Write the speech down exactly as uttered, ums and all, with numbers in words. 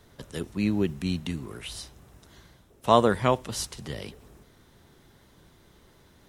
but that we would be doers. Father, help us today.